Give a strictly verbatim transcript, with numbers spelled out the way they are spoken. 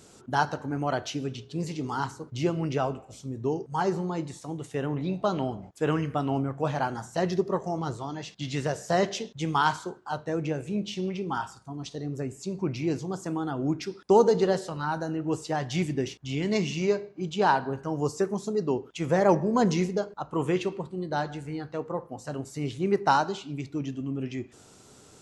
Data comemorativa de quinze de março, Dia Mundial do Consumidor, mais uma edição do Feirão Limpa Nome. O Feirão Limpa Nome ocorrerá na sede do Procon Amazonas de dezessete de março até o dia vinte e um de março. Então nós teremos aí cinco dias, uma semana útil, toda direcionada a negociar dívidas de energia e de água. Então você, consumidor, tiver alguma dívida, aproveite a oportunidade e venha até o Procon. Serão senhas limitadas em virtude do número de